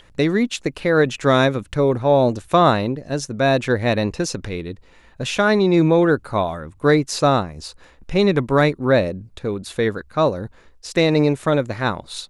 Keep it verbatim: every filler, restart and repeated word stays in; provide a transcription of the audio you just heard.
They reached the carriage drive of Toad Hall to find, as the Badger had anticipated, a shiny new motor car of great size, painted a bright red, Toad's favorite color, standing in front of the house.